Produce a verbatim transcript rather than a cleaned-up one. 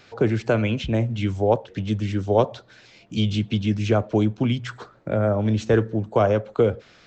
justamente, né, de voto, pedidos de voto e de pedidos de apoio político. Uh, o Ministério Público, à época,